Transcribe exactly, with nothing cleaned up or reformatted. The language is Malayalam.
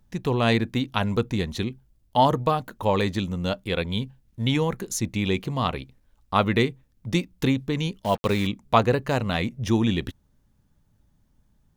തൊള്ളായിരത്തി അമ്പത്തിയഞ്ചിൽ ഓർബാക്ക് കോളേജിൽ നിന്ന് ഇറങ്ങി ന്യൂയോർക്ക് സിറ്റിയിലേക്ക് മാറി, അവിടെ ദി ത്രീപെന്നി ഓപ്പറയിൽ പകരക്കാരനായി ജോലി ലഭിച്ചു.